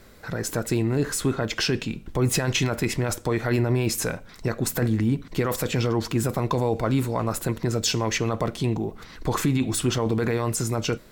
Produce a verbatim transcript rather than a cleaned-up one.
rejestracyjnych słychać krzyki. Policjanci natychmiast pojechali na miejsce. Jak ustalili, kierowca ciężarówki zatankował paliwo, a następnie zatrzymał się na parkingu. Po chwili usłyszał dobiegający znaczek